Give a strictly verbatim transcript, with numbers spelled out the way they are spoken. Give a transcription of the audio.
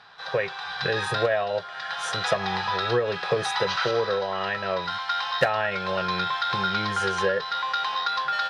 earthquake as well, since I'm really close to the borderline of dying when he uses it.